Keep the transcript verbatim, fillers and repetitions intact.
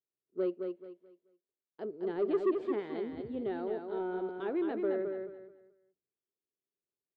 like, like, like, like, like. Um, no, I guess you can. You know, um, I remember